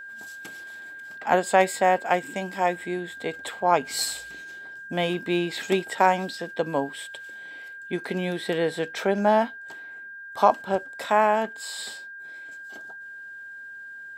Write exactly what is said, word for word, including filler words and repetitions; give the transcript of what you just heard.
As I said, I think I've used it twice, maybe three times at the most. You can use it as a trimmer, pop-up cards,